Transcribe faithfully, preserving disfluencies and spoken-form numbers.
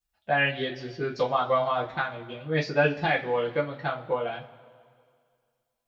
但是也只是走马观花的看了一遍，因为实在是太多了，根本看不过来。